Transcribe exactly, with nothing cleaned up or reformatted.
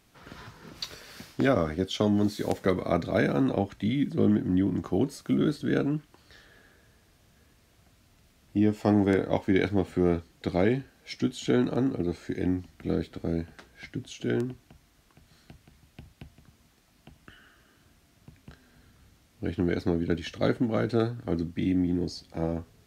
Ja, jetzt schauen wir uns die Aufgabe A drei an. Auch die soll mit dem Newton Codes gelöst werden. Hier fangen wir auch wieder erstmal für drei Stützstellen an, also für n gleich drei Stützstellen. Rechnen wir erstmal wieder die Streifenbreite, also b minus a